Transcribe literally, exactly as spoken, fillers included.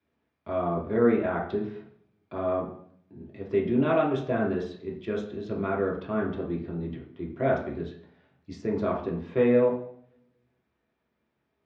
uh, very active. Uh, if they do not understand this, it just is a matter of time till they become de depressed, because these things often fail.